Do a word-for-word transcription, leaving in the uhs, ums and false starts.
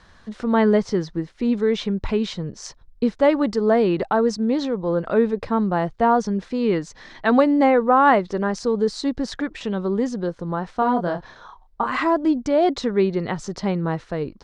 for my letters with feverish impatience. If they were delayed, I was miserable and overcome by a thousand fears, and when they arrived and I saw the superscription of Elizabeth or my father, I hardly dared to read and ascertain my fate.